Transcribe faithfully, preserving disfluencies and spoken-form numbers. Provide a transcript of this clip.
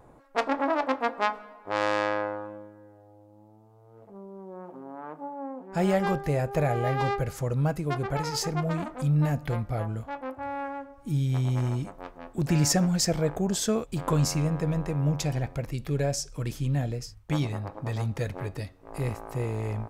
Hay algo teatral, algo performático que parece ser muy innato en Pablo. Y utilizamos ese recurso y coincidentemente muchas de las partituras originales piden del intérprete este,